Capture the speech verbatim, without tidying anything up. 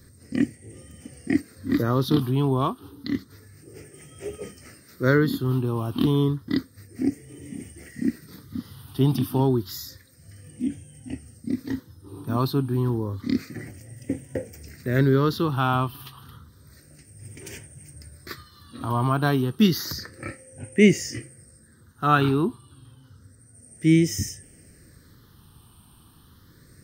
They are also doing well. Very soon they will attain twenty-four weeks. They are also doing well. Then we also have our mother here. Peace. Peace. How are you? Peace.